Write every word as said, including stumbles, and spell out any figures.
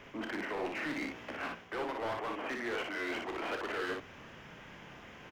News Control Treaty. Bill McLaughlin, C B S News, with the Secretary of